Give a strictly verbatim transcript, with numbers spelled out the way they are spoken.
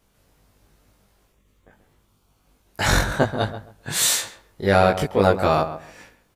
いやー、結構なんか、